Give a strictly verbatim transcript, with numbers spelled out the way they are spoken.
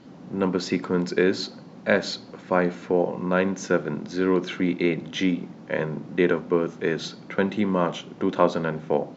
Number sequence is S five four nine seven zero three eight G and date of birth is twenty March two thousand four.